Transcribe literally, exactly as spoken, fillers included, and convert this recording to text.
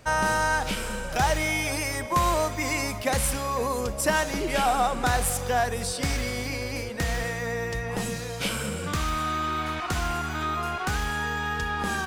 غریب و بی کسو تنیا مسخر شیرینه